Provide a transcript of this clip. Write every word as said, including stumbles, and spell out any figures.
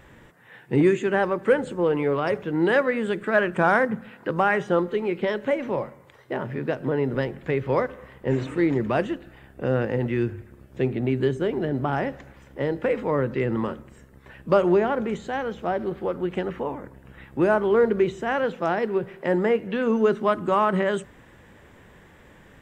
And you should have a principle in your life to never use a credit card to buy something you can't pay for. Yeah, if you've got money in the bank to pay for it, and it's free in your budget, uh, and you think you need this thing, then buy it and pay for it at the end of the month. But we ought to be satisfied with what we can afford. We ought to learn to be satisfied with, and make do with what God has